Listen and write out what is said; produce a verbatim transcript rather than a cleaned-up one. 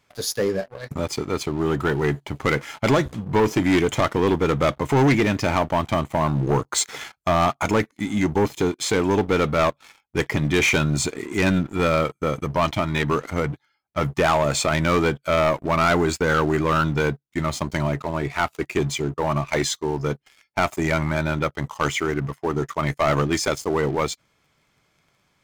to stay that way. That's a, that's a really great way to put it. I'd like both of you to talk a little bit about, before we get into how Bon Ton Farm works, uh, I'd like you both to say a little bit about the conditions in the, the, the Bon Ton neighborhood of Dallas. I know that uh, when I was there, we learned that, you know, something like only half the kids are going to high school, that half the young men end up incarcerated before they're twenty-five, or at least that's the way it was